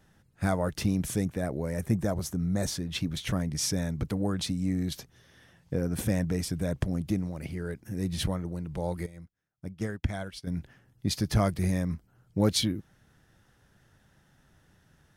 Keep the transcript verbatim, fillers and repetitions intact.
have our team think that way. I think that was the message he was trying to send, but the words he used, uh, the fan base at that point didn't want to hear it. They just wanted to win the ball game. Like Gary Patterson used to talk to him, what's your